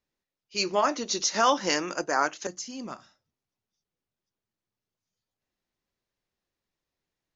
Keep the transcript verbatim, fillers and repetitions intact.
He wanted to tell him about Fatima.